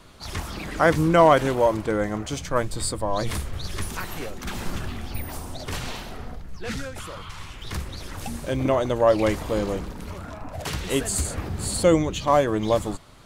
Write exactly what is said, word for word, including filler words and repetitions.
I have no idea what I'm doing. I'm just trying to survive. And not in the right way, clearly. It's so much higher in levels.